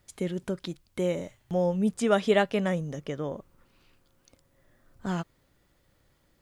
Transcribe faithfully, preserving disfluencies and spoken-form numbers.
してる時ってもう道は開けないんだけど、あ